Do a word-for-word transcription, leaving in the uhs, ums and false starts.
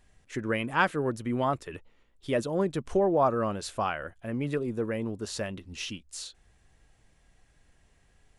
Should rain afterwards be wanted, he has only to pour water on his fire, and immediately the rain will descend in sheets.